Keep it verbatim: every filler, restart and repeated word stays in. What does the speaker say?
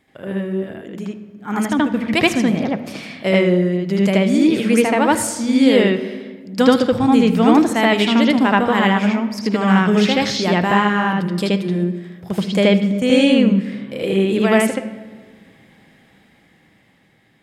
euh, des, un aspect un peu plus personnel euh, de ta vie. Je voulais savoir si euh, d'entreprendre et de vendre, ça avait changé ton rapport à l'argent. Parce que dans la recherche, il n'y a pas de quête de profitabilité. Ou, et, et voilà,